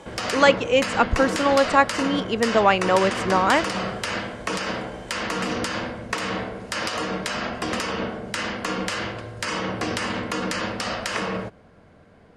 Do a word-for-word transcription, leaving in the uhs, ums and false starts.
like it's a personal attack to me, even though I know it's not.